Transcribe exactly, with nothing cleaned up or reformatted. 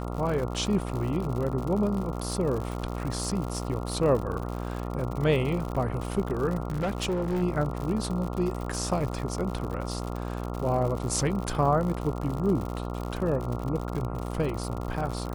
quiet chiefly where the woman observed precedes the observer, and may, by her figure, naturally and reasonably excite his interest, while at the same time it would be rude to turn and look in her face on passing.